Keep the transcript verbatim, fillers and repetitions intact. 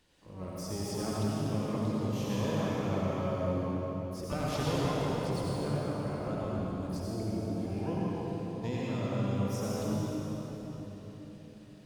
Voilà, c'est c'est un film, heu, qui coûte cher, heu, c'est pas un chef-d'œuvre, hein, faut que ça soit clair, on parle pas d'un d'un Max Beau ou du Rouleau, mais heu, c'est un film